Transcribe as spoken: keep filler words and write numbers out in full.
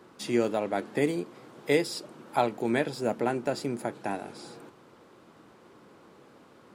La funció del bacteri és el comerç de plantes infectades.